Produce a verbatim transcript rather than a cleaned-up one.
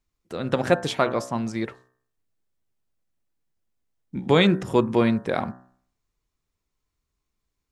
طب انت ما خدتش حاجة اصلا، زيرو. بوينت، خد بوينت يا عم.